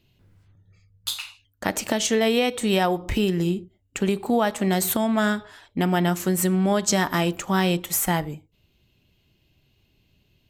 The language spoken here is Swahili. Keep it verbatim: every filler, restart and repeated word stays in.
Katika shule yetu ya upili tulikuwa tunasoma na mwanafunzi mmoja aitwaye Tusabe.